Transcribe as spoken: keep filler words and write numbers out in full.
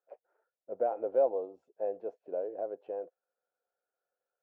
about novellas and just, you know, have a chance